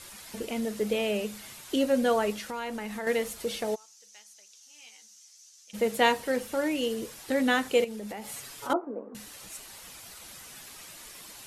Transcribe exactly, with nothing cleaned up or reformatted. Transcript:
At the end of the day, even though I try my hardest to show up the best I can, if it's after three, they're not getting the best of me.